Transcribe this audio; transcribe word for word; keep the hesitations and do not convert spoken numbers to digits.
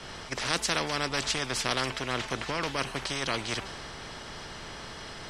هڅه روانه ده چې د سالنګ تونل په دواړو برخو کې راګیر